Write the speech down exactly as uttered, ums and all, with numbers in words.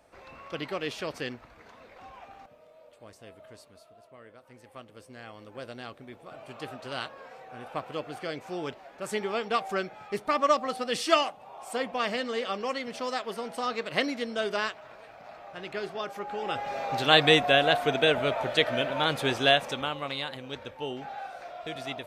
But he got his shot in twice over Christmas. But let's worry about things in front of us now, and the weather now can be different to that. And it's Papadopoulos going forward. Does seem to have opened up for him. It's Papadopoulos with a shot, saved by Henley. I'm not even sure that was on target, but Henley didn't know that. And it goes wide for a corner. Junaid Mead there, left with a bit of a predicament. A man to his left, a man running at him with the ball. Who does he defend?